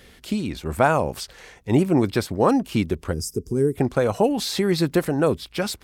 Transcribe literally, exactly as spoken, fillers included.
keys or valves. And even with just one key depressed, the player can play a whole series of different notes just